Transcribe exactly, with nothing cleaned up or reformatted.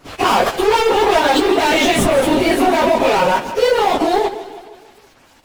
Tak, tu mam po kolanach, myślałem, że w sposób jest woda po kolanach.